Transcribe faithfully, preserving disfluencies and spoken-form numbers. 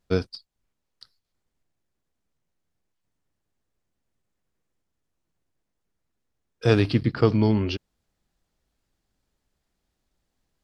Evet. Hele ki bir kadın olunca.